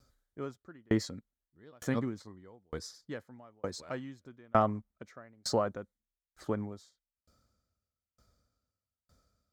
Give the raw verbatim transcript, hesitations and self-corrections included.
It was pretty decent. Really? I think oh, it was from your voice. Yeah, from my voice. Wow. I used it in um a training slide that Flynn was